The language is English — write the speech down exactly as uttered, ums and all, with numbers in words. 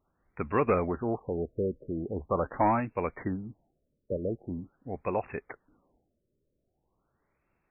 The brother was also referred to as Balochi, Baloku, Baloki, or Balotic.